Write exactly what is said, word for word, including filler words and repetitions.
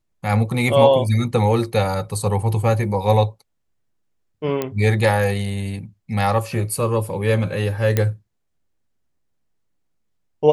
يعني ممكن يجي في موقف اه. زي ما انت ما قلت، آه، تصرفاته فيها تبقى غلط. امم. يرجع ي... ما يعرفش يتصرف او يعمل اي حاجة.